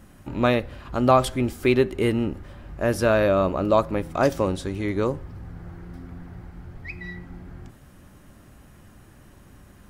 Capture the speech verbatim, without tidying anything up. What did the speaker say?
My unlock screen faded in as I um, unlocked my iPhone, so here you go.